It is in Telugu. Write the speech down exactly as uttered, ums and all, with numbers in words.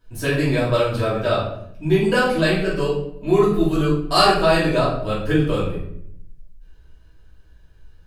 కన్సల్టింగ్ వ్యాపారం జాబితా నిండా క్లయింట్లతో మూడు పువ్వులు ఆరు కాయలుగా వర్ధిల్లుతోంది.